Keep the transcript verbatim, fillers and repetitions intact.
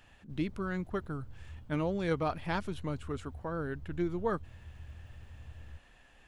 deeper and quicker, and only about half as much was required to do the work.